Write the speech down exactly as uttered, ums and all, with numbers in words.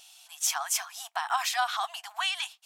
你瞧瞧一百二十二毫米的威力，